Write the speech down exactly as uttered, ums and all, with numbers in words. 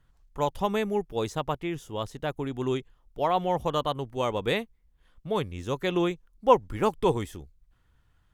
প্ৰথমে মোৰ পইচা-পাতিৰ চোৱাচিতা কৰিবলৈ পৰামৰ্শদাতা নোপোৱাৰ বাবে মই নিজকে লৈ বৰ বিৰক্ত হৈছোঁ।